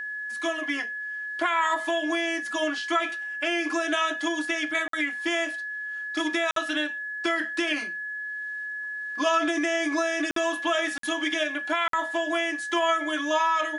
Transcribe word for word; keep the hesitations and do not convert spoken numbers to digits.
It's gonna be a powerful wind. It's gonna strike England on Tuesday, February fifth, two thousand thirteen. London, England, and those places will be getting a powerful windstorm with a lot of